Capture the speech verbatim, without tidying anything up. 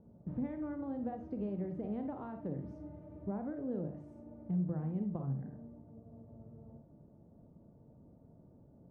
Paranormal investigators and authors Robert Lewis and Brian Bonner.